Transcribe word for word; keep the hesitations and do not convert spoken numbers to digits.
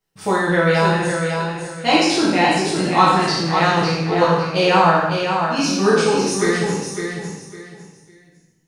for your very eyes. Thanks to advances in augmented reality or A R, these virtual experiences